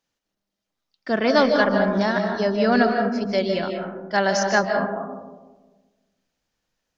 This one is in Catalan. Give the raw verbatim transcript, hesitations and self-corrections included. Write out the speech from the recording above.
Carrer del Carmenllà hi havia una confiteria, Ca l'Escapa.